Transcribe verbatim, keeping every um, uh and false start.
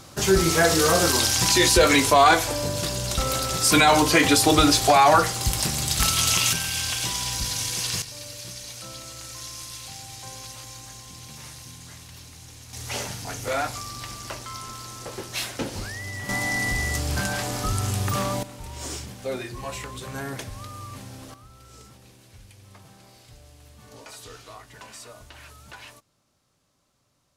How sure do you have your other one? two seventy-five. So now we'll take just a little bit of this flour. Like that. Throw these mushrooms in there. Let's start doctoring this up.